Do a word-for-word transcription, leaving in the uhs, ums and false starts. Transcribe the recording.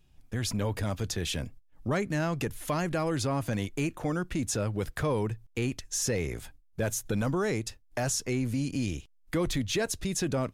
There's no competition. Right now, get five dollars off any eight-corner pizza with code eight save. That's the number eight, S A V E. Go to jets pizza dot